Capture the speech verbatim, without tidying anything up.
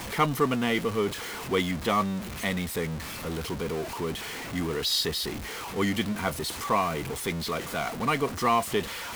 come from a neighbourhood where you'd done anything a little bit awkward, you were a sissy, or you didn't have this pride or things like that. When I got drafted,